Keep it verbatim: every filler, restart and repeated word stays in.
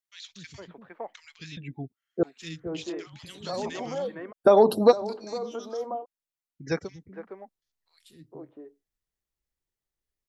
Ils sont très forts. Ils sont très forts. Comme le Brésil, du coup. Okay, okay. T'as retrouvé, T'as retrouvé un peu de Neymar. Exactement. Exactement. Ok. Ok.